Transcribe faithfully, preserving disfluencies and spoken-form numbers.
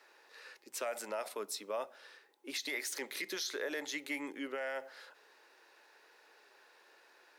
Die Zahlen sind nachvollziehbar. Ich stehe extrem kritisch L N G gegenüber.